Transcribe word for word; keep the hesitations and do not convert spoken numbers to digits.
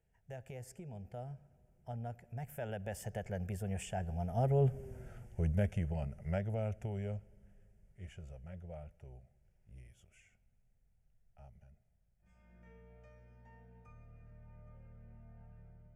De aki ezt kimondta, annak megfelebbezhetetlen bizonyossága van arról, hogy neki van megváltója, és ez a megváltó Jézus. Amen.